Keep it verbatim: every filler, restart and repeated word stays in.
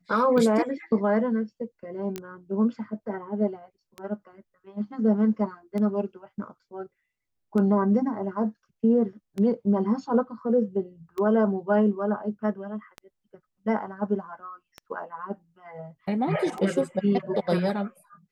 اه، والعيال اشتغل. الصغيرة نفس الكلام، ما عندهمش حتى ألعاب العيال الصغيرة بتاعت زمان. احنا زمان كان عندنا برضو واحنا أطفال، كنا عندنا ألعاب كتير م- ملهاش علاقة خالص بال... ولا موبايل ولا ايباد ولا الحاجات دي. كانت كلها ألعاب العرايس وألعاب آه، انا ما كنتش بشوف بنات دباديب والكلام صغيره ده.